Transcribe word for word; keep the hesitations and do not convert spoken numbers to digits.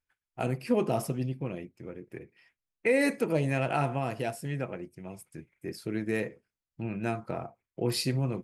あの、京都遊びに来ないって言われて、えーとか言いながら、あ、まあ、休みだから行きますって言って、それで、うん、なんか、美味しいもの